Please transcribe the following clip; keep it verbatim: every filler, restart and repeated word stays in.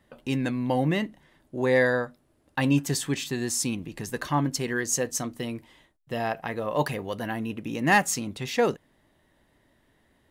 in the moment where I need to switch to this scene because the commentator has said something that I go, okay, well then I need to be in that scene to show that.